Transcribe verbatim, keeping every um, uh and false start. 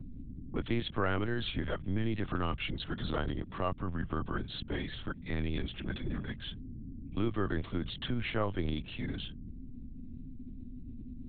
With these parameters, you have many different options for designing a proper reverberant space for any instrument in your mix. Blueverb includes two shelving E Qs.